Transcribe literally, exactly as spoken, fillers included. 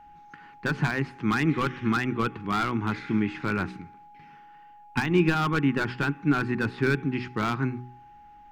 Das heißt, mein Gott, mein Gott, warum hast du mich verlassen? Einige aber, die da standen, als sie das hörten, die sprachen,